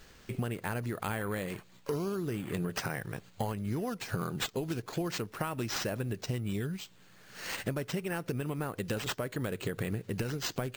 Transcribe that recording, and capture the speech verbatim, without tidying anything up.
Take money out of your I R A early in retirement on your terms over the course of probably seven to ten years. And by taking out the minimum amount, it doesn't spike your Medicare payment. It doesn't spike